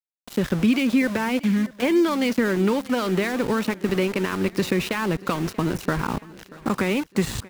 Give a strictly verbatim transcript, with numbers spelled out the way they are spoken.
gebieden hierbij. Mm-hmm. En dan is er nog wel een derde oorzaak te bedenken, namelijk de sociale kant van het verhaal. Oké, okay, dus